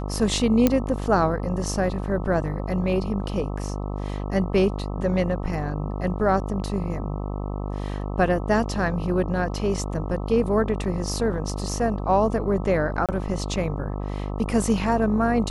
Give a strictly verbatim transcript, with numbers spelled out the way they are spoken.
So she kneaded the flour in the sight of her brother, and made him cakes, and baked them in a pan, and brought them to him. But at that time he would not taste them, but gave order to his servants to send all that were there out of his chamber, because he had a mind